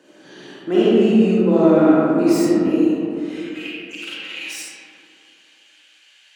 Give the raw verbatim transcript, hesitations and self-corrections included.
Maybe you uh, recently